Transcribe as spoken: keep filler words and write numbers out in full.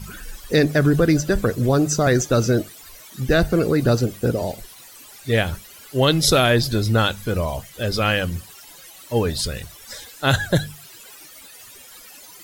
And everybody's different. One size doesn't, definitely doesn't fit all. Yeah. One size does not fit all, as I am always saying. Uh,